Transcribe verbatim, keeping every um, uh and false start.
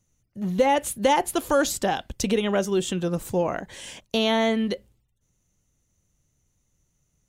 that's that's the first step to getting a resolution to the floor. And